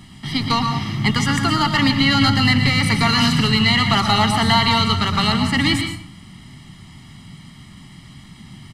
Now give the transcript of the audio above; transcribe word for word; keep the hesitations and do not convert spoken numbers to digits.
Entonces esto nos ha permitido no tener que sacar de nuestro dinero para pagar salarios o para pagar un servicio.